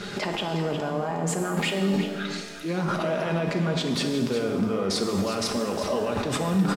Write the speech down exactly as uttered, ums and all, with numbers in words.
touch on rubella as an option? Yeah, and I could mention too the, the sort of last more elective one.